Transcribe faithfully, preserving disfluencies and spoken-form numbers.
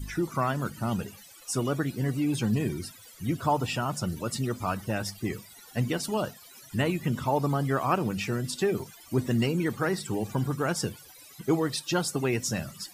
true crime or comedy, celebrity interviews or news, you call the shots on what's in your podcast queue. And guess what? Now you can call them on your auto insurance too with the Name Your Price tool from Progressive. It works just the way it sounds.